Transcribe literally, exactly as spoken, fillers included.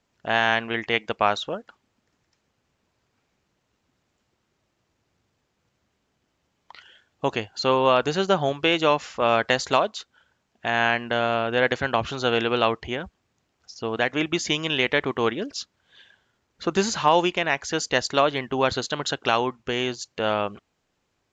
and we'll take the password. Okay, so uh, this is the home page of uh, TestLodge, and uh, there are different options available out here. So that we'll be seeing in later tutorials. So this is how we can access TestLodge into our system. It's a cloud-based uh,